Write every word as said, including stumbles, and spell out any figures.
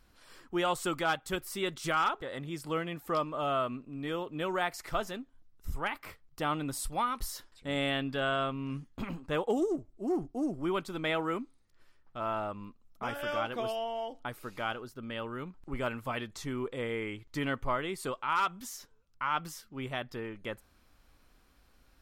We also got Tootsie a job, and he's learning from um, Nil Nilrak's cousin, Threk, down in the swamps. And um, they ooh ooh ooh, we went to the mailroom. Um, I Mail forgot call. it was I forgot it was the mailroom. We got invited to a dinner party, so Obs Obs, we had to get